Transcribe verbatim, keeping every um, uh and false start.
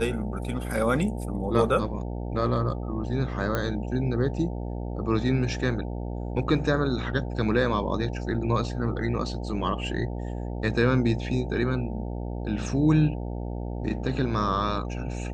زي البروتين الحيواني في الموضوع لا ده؟ طبعا. لا لا لا، البروتين الحيواني، البروتين النباتي بروتين مش كامل. ممكن تعمل حاجات تكاملية مع بعضيها، تشوف ايه اللي ناقص هنا من الامينو اسيدز وما اعرفش ايه. يعني تقريبا بيتفيد تقريبا الفول بيتاكل مع مش عارف